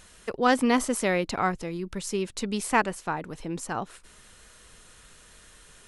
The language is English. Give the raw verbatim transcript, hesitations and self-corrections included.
It was necessary to Arthur, you perceive, to be satisfied with himself.